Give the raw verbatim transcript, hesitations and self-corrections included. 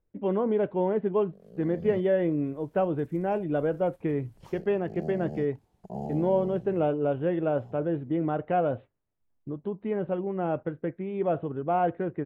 Pues no, mira, con ese gol se metían ya en octavos de final y la verdad que qué pena, qué pena que, que no, no estén la- las reglas tal vez bien marcadas. ¿No, tú tienes alguna perspectiva sobre el V A R? ¿Crees que